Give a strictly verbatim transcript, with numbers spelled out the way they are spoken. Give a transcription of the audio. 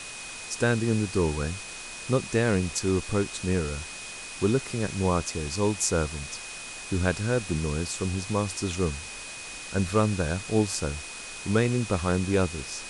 Standing in the doorway, not daring to approach nearer, were looking at Noirtier's old servant, who had heard the noise from his master's room, and Vrambert also, remaining behind the others.